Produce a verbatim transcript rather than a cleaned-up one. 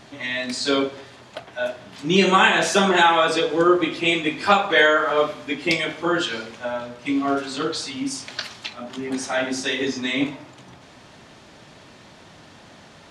And so uh, Nehemiah somehow, as it were, became the cupbearer of the king of Persia, uh, King Artaxerxes, I believe is how you say his name.